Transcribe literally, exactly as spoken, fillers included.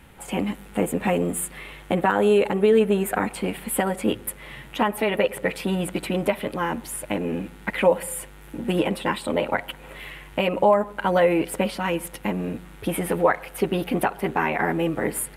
It's ten thousand pounds in value, and really these are to facilitate transfer of expertise between different labs um, across the international network, um, or allow specialised um, pieces of work to be conducted by our members